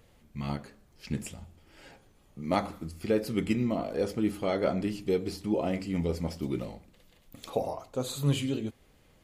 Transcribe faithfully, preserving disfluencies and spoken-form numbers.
Marc Schnitzler. Marc, vielleicht zu Beginn mal erstmal die Frage an dich, wer bist du eigentlich und was machst du genau? Boah, das ist eine schwierige Frage.